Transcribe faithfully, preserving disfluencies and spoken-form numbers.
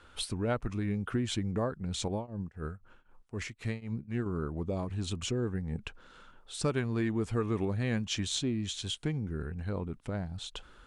The rapidly increasing darkness alarmed her, for she came nearer without his observing it. Suddenly, with her little hand, she seized his finger and held it fast.